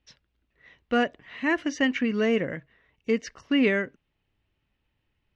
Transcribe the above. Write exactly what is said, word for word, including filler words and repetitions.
But half a century later, it's clear